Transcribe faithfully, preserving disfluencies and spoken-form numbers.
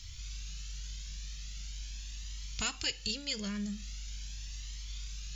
папа и милана